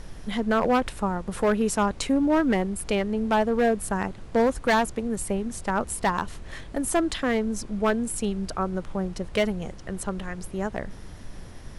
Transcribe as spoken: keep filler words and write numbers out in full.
and had not walked far before he saw two more men standing by the roadside, both grasping the same stout staff, and sometimes one seemed on the point of getting it, and sometimes the other.